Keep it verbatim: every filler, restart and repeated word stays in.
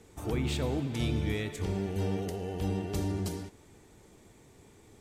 回首明月中。